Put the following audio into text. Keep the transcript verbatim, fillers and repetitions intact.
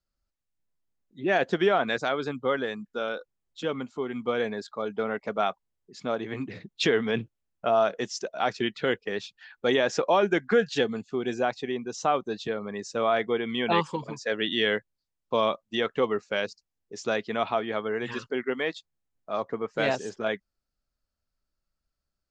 Yeah, to be honest, I was in Berlin. The German food in Berlin is called doner kebab. It's not even German. Uh, it's actually Turkish. But yeah, so all the good German food is actually in the south of Germany. So I go to Munich Oh, once every year for the Oktoberfest. It's like, you know, how you have a yeah. religious pilgrimage. Uh, Oktoberfest is Yes. like